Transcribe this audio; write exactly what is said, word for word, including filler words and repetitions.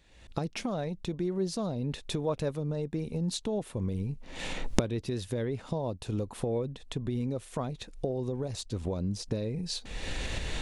I try to be resigned to whatever may be in store for me, but it is very hard to look forward to being a fright all the rest of one's days.